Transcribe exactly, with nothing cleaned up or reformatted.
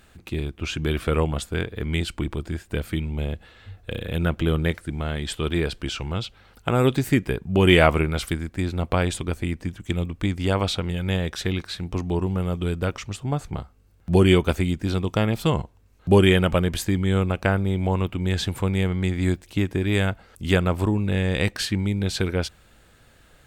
και τους συμπεριφερόμαστε εμείς που υποτίθεται αφήνουμε ένα πλεονέκτημα ιστορίας πίσω μας. Αναρωτηθείτε, μπορεί αύριο ένας φοιτητής να πάει στον καθηγητή του και να του πει διάβασα μια νέα εξέλιξη, πώς μπορούμε να το εντάξουμε στο μάθημα? Μπορεί ο καθηγητής να το κάνει αυτό? Μπορεί ένα πανεπιστήμιο να κάνει μόνο του μια συμφωνία με μια ιδιωτική εταιρεία για να βρουν έξι μήνες εργασίας?